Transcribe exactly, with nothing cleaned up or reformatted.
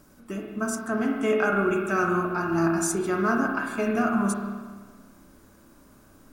básicamente ha rubricado a la así llamada agenda homosexual